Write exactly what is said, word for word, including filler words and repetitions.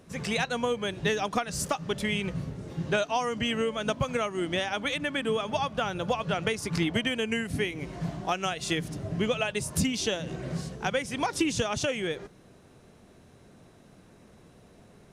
Basically, at the moment, I'm kind of stuck between the R and B room and the Bhangra room, yeah, and we're in the middle. And what I've done, what I've done, basically, we're doing a new thing on night shift. We got like this T-shirt, and basically my T-shirt, I'll show you it.